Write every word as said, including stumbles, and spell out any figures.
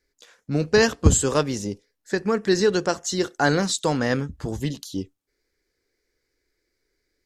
Mon père peut se raviser, faites-moi le plaisir de partir à l'instant même pour Villequier.